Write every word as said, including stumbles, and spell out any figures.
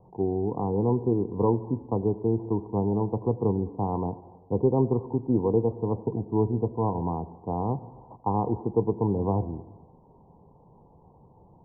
a jenom ty vroucí spagety s tou slaninou takhle promícháme. Jak je tam trošku té vody, tak se vlastně utvoří taková omáčka a už se to potom nevaří.